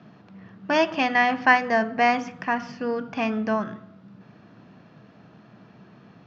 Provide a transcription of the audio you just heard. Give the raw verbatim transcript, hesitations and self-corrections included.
where can I find the best Katsu Tendon